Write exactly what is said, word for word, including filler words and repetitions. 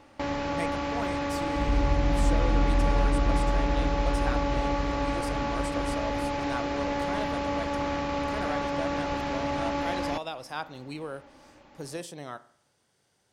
make a point to show the retailers what's trending, what's happening, and we just immersed ourselves in that world kind of at the right time. Kind of right as DevNet was blowing up, right as all that was happening, we were positioning our